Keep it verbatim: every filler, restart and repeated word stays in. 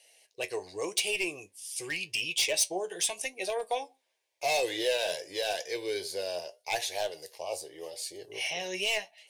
like a rotating three D chessboard or something, as I recall. Oh, yeah, yeah. It was, uh, I actually have it in the closet. You want to see it? Real Hell quick? Yeah.